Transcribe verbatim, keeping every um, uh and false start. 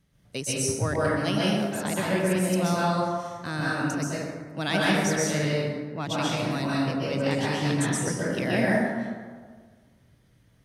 they support in length outside of racing as well. Um, so like when I first started watching F one, it was actually access for the year.